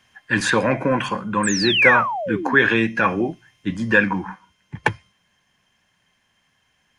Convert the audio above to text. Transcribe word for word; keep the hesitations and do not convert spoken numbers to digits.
Elle se rencontre dans les États de Querétaro et d'Hidalgo.